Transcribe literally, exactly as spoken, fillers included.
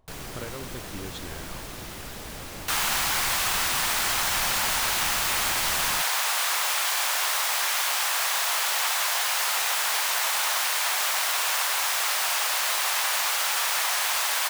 But I don't think he is now.